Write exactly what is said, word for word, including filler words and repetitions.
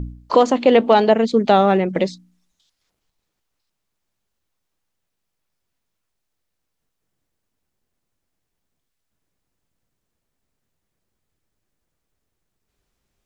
cosas que le puedan dar resultados a la empresa.